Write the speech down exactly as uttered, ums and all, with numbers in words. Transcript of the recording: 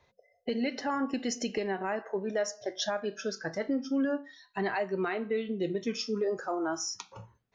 In Litauen gibt es die General Povilas Plechavičius-Kadettenschule, eine allgemeinbildende Mittelschule in Kaunas.